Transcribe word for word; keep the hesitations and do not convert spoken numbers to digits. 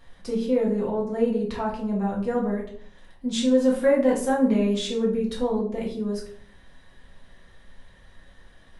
to hear the old lady talking about Gilbert, and she was afraid that some day she would be told that he was